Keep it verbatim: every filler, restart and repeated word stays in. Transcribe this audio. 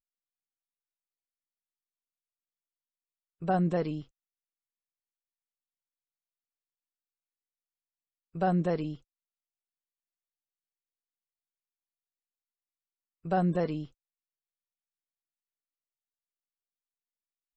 बंदरी बंदरी बंदरी